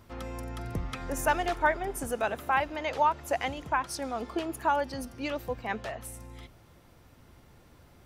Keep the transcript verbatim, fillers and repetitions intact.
The Summit Apartments is about a five-minute walk to any classroom on Queens College's beautiful campus.